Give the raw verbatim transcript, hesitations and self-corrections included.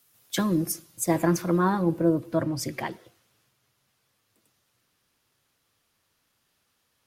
Jones se ha transformado en un productor musical.